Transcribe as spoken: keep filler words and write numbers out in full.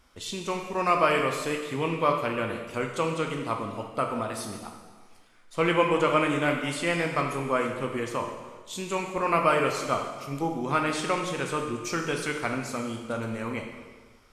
신종 코로나 바이러스의 기원과 관련해 결정적인 답은 없다고 말했습니다. 설리번 보좌관은 이날 미 씨엔엔 방송과의 인터뷰에서 신종 코로나 바이러스가 중국 우한의 실험실에서 누출됐을 가능성이 있다는 내용의